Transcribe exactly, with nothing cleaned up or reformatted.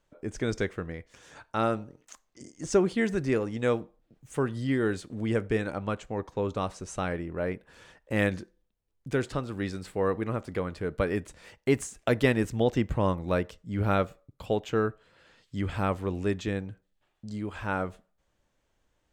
It's going to stick for me. Um, so here's the deal. You know, for years, we have been a much more closed off society, right? And there's tons of reasons for it. We don't have to go into it, but it's, it's again, it's multi-pronged. Like you have culture, you have religion, you have